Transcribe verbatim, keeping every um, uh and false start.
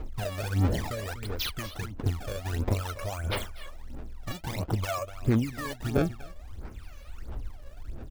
and then you say it to a speaker to the entire class. You talk about, can you do it today?